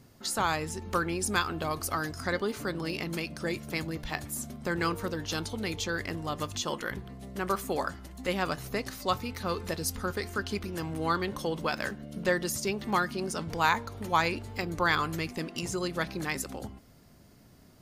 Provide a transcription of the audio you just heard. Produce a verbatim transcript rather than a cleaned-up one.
Size, Bernese Mountain Dogs are incredibly friendly and make great family pets. They're known for their gentle nature and love of children. Number four, they have a thick, fluffy coat that is perfect for keeping them warm in cold weather. Their distinct markings of black, white, and brown make them easily recognizable.